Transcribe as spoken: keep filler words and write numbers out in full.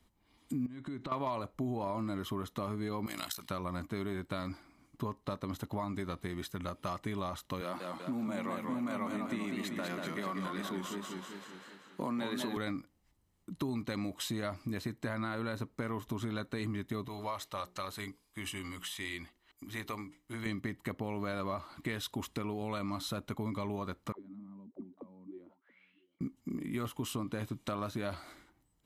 Nykytavalle puhua onnellisuudesta on hyvin ominaista tällainen, että yritetään tuottaa tämmöistä kvantitatiivista dataa, tilastoja ja numeroihin, numeroihin tiivistää jotenkin onnellisuus, onnellisuuden tuntemuksia. Ja sittenhän nämä yleensä perustuu sille, että ihmiset joutuu vastaamaan tällaisiin kysymyksiin. Siitä on hyvin pitkä polveileva keskustelu olemassa, että kuinka luotettavia nämä lopulta on. Ja joskus on tehty tällaisia